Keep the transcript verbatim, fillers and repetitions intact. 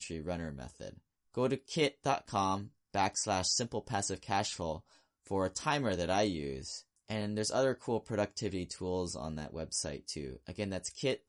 tree runner method. Go to kit.com backslash simple passive cashflow for a timer that I use. And there's other cool productivity tools on that website too. Again, that's kit